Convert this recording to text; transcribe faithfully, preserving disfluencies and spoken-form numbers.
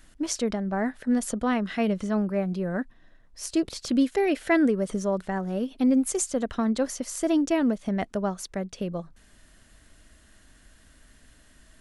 Mister Dunbar, from the sublime height of his own grandeur, stooped to be very friendly with his old valet, and insisted upon Joseph sitting down with him at the well-spread table.